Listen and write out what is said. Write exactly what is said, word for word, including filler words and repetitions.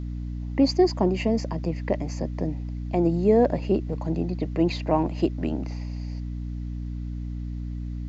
business conditions are difficult and uncertain, and the year ahead will continue to bring strong headwinds